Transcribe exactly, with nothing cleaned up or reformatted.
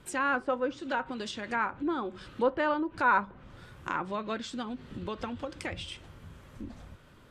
Ah, só vou estudar quando eu chegar? Não, botei ela no carro. Ah, vou agora estudar, um, botar um podcast.